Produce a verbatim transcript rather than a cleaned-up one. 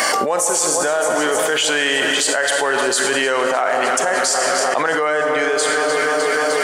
Once this is done, we've officially just exported this video without any text. I'm gonna go ahead and do this